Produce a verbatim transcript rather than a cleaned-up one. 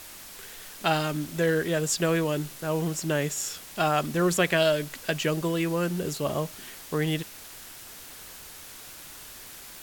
Um, there, yeah, the snowy one. That one was nice. Um, there was like a, a jungle-y one as well, where we needed